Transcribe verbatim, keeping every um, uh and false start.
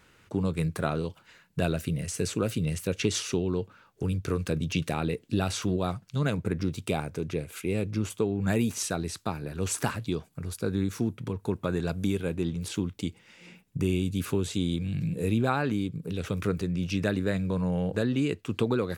qualcuno che è entrato dalla finestra, e sulla finestra c'è solo un'impronta digitale, la sua. Non è un pregiudicato Jeffrey, è giusto una rissa alle spalle, allo stadio, allo stadio di football, colpa della birra e degli insulti dei tifosi rivali. Le sue impronte digitali vengono da lì, e tutto quello che